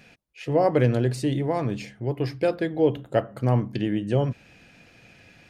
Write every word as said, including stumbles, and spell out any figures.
Швабрин Алексей Иваныч вот уж пятый год как к нам переведен.